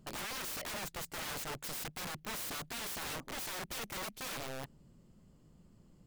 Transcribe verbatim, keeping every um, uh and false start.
ja muissa erostustilaisuuksissa peli pussaa toisaallaan usein pelkällä kielellä.